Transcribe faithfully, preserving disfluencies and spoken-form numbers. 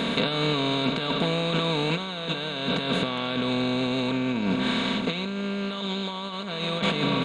أن تقولوا ما لا تفعلون إن الله يحب